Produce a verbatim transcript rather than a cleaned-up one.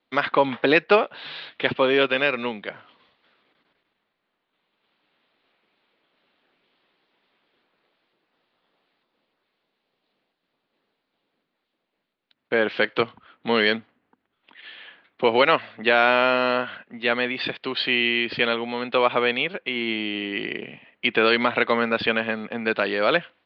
más completo que has podido tener nunca. Perfecto, muy bien. Pues bueno, ya, ya me dices tú si, si en algún momento vas a venir y, y te doy más recomendaciones en, en detalle, ¿vale?